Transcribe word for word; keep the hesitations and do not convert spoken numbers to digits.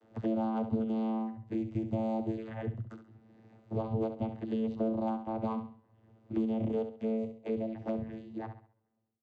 قراءتنا في كتاب العتق وهو تكليف الرقبة من الرق إلى الحرية.